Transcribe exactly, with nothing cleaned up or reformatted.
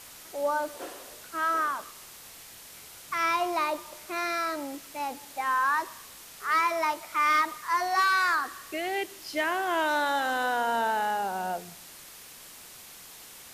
was hard. I like ham, said George. I like ham a lot. Good job.